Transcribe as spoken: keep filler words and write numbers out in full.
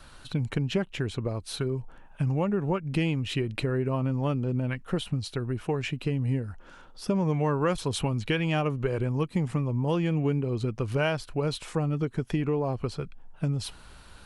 and conjectures about Sue, and wondered what games she had carried on in London and at Christminster before she came here, some of the more restless ones getting out of bed and looking from the mullioned windows at the vast west front of the cathedral opposite, and the